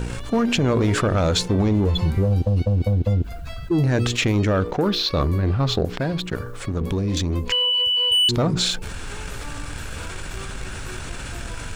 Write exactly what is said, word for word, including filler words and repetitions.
Fortunately for us, the wind wasn't blowing. We had to change our course some and hustle faster for the blazing us.